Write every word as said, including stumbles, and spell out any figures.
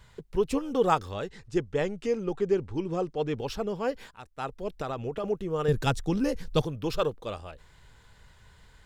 প্রচণ্ড রাগ হয় যে ব্যাঙ্কের লোকেদের ভুলভাল পদে বসানো হয় আর তারপর তারা মোটামুটি মানের কাজ করলে তখন দোষারোপ করা হয়।